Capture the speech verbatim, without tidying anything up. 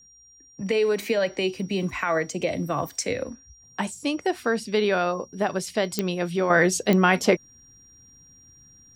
they would feel like they could be empowered to get involved too. I think the first video that was fed to me of yours in my TikTok